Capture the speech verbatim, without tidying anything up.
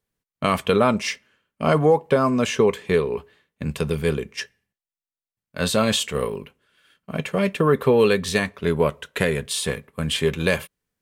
After lunch, I walked down the short hill into the village. As I strolled, I tried to recall exactly what Kay had said when she had left